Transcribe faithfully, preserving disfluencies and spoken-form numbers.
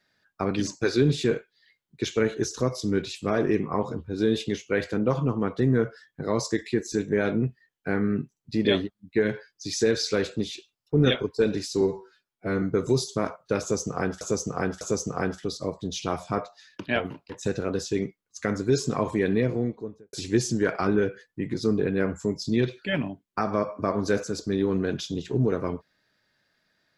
Aber dieses persönliche Gespräch ist trotzdem nötig, weil eben auch im persönlichen Gespräch dann doch nochmal Dinge herausgekitzelt werden, ähm, die derjenige ja. sich selbst vielleicht nicht hundertprozentig ja. so ähm, bewusst war, dass das, einen Einfluss, dass, das einen Einfluss, dass das einen Einfluss auf den Schlaf hat, ja. ähm, et cetera. Deswegen das ganze Wissen, auch wie Ernährung, grundsätzlich wissen wir alle, wie gesunde Ernährung funktioniert. Genau. Aber warum setzen es Millionen Menschen nicht um? Oder warum